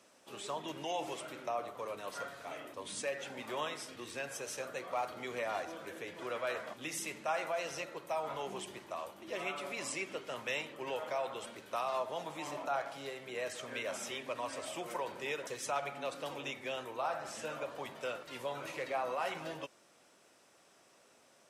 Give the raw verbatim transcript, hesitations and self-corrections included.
Construção do novo hospital de Coronel Sampaio. Então, sete milhões duzentos e sessenta e quatro mil reais. A prefeitura vai licitar e vai executar o novo hospital. E a gente visita também o local do hospital. Vamos visitar aqui a M S cento e sessenta e cinco, a nossa sul-fronteira. Vocês sabem que nós estamos ligando lá de Sangapuitã e vamos chegar lá em Mundo